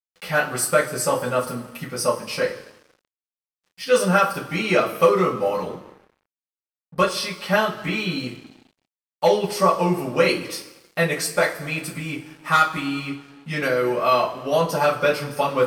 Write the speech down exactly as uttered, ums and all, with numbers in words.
can't respect herself enough to keep herself in shape. She doesn't have to be a photo model, but she can't be ultra overweight and expect me to be happy, you know, uh, want to have bedroom fun with